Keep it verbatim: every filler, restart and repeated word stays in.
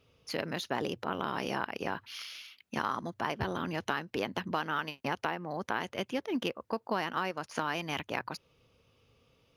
syö myös välipalaa ja, ja, ja aamupäivällä on jotain pientä banaania tai muuta. Et, et jotenkin koko ajan aivot saa energiaa, koska